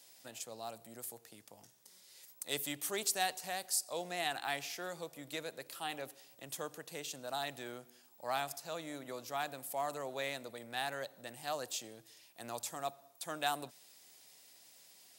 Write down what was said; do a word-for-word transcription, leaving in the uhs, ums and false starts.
to a lot of beautiful people. If you preach that text, oh man, I sure hope you give it the kind of interpretation that I do, or I'll tell you, you'll drive them farther away and they'll be madder than hell at you, and they'll turn up, turn down the